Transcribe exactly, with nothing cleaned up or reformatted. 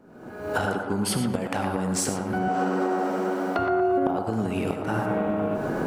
हर गुमसुम बैठा हुआ इंसान पागल नहीं होता।